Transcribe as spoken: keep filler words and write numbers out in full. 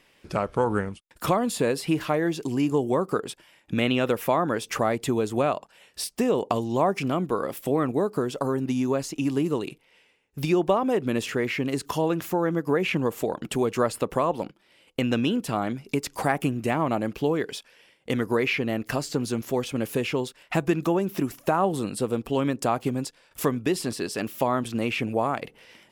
type programs. Carnes says he hires legal workers. Many other farmers try to as well. Still, a large number of foreign workers are in the U S illegally. The Obama administration is calling for immigration reform to address the problem. In the meantime, it's cracking down on employers. Immigration and customs enforcement officials have been going through thousands of employment documents from businesses and farms nationwide.